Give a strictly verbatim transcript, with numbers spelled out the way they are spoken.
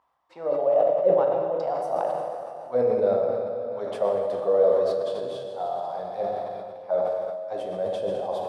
If you're a lawyer, it might be more downside. When uh, we're trying to grow our businesses uh, and, and have, as you mentioned, hospitality